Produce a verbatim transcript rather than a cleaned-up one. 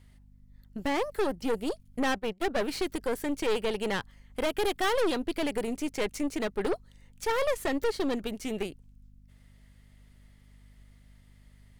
Bank ఉద్యోగి నా బిడ్డ భవిష్యత్తు కోసం చేయగలిగిన రకరకాల ఎంపికల గురించి చర్చించినప్పుడు చాలా సంతోషమనిపించింది.